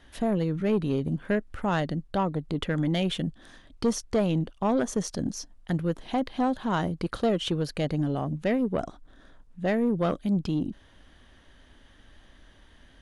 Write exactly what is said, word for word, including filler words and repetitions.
fairly radiating hurt pride and dogged determination, disdained all assistance, and with head held high declared she was getting along very well, very well indeed.